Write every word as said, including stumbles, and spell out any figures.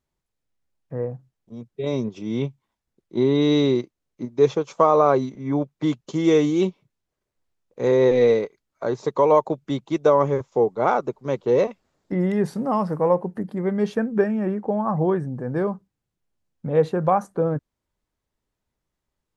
É. Entendi. E, e deixa eu te falar, e, e o piqui aí, é, aí você coloca o piqui, dá uma refogada, como é que é? Isso, não, você coloca o piqui e vai mexendo bem aí com o arroz, entendeu? Mexe bastante.